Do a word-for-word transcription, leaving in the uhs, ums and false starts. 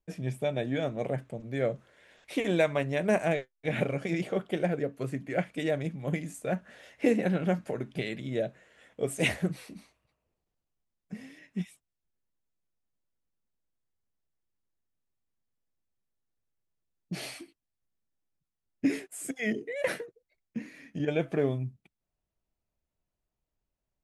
si necesitaban ayuda, no respondió. Y en la mañana agarró y dijo que las diapositivas que ella mismo hizo eran una porquería. O sea, sí. Y yo le pregunté,